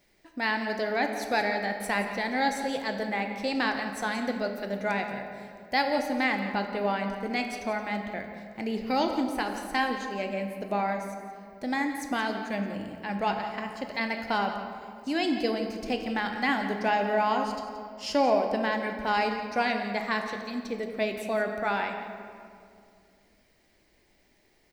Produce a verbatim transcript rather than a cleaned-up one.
Man with a red sweater that sagged generously at the neck came out and signed the book for the driver. That was the man, Buck divined, the next tormentor, and he hurled himself savagely against the bars. The man smiled grimly and brought a hatchet and a club. You ain't going to take him out now, the driver asked. Sure, the man replied, driving the hatchet into the crate for a pry.